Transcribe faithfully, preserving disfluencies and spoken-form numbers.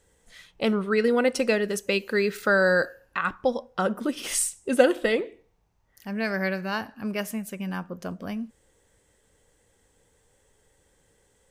and really wanted to go to this bakery for apple uglies. Is that a thing? I've never heard of that. I'm guessing it's like an apple dumpling.